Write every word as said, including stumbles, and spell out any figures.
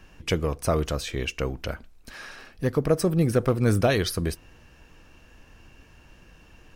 czego cały czas się jeszcze uczę. Jako pracownik zapewne zdajesz sobie